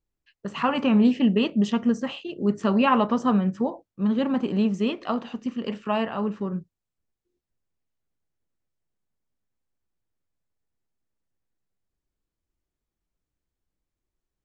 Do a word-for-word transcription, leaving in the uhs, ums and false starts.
بس حاولي تعمليه في البيت بشكل صحي وتسويه على طاسه من فوق من غير ما تقليه في زيت، او تحطيه في الاير فراير او الفرن.